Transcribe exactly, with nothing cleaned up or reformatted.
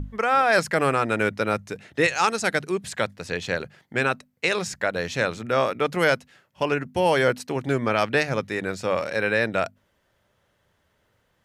bra älska någon annan, utan att det är en annan sak att uppskatta sig själv, men att älska dig själv, så då, då tror jag att håller du på och gör ett stort nummer av det hela tiden, så är det det enda